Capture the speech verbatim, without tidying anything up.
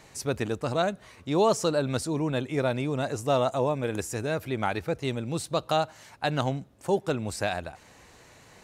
بالنسبة لطهران، يواصل المسؤولون الإيرانيون إصدار أوامر الاستهداف لمعرفتهم المسبقة أنهم فوق المساءلة.